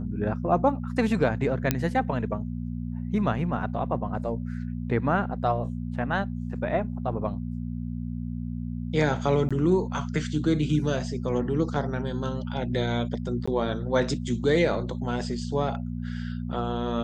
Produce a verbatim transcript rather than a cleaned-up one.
Alhamdulillah. Kalau abang aktif juga di organisasi apa nih bang? Hima, Hima atau apa bang? Atau Dema atau Senat, D P M atau apa bang? Ya, kalau dulu aktif juga di Hima sih. Kalau dulu karena memang ada ketentuan wajib juga ya untuk mahasiswa uh,